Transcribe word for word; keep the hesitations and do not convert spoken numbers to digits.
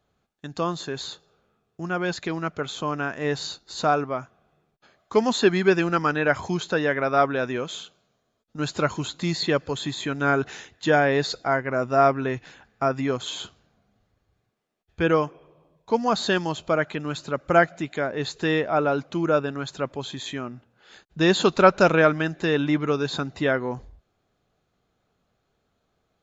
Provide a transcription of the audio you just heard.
Entonces, una vez que una persona es salva, ¿cómo se vive de una manera justa y agradable a Dios? Nuestra justicia posicional ya es agradable a Dios. Pero, ¿cómo hacemos para que nuestra práctica esté a la altura de nuestra posición? De eso trata realmente el libro de Santiago.